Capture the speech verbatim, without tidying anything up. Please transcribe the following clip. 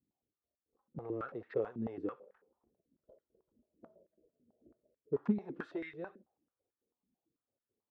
and lightly tighten these up. Repeat the procedure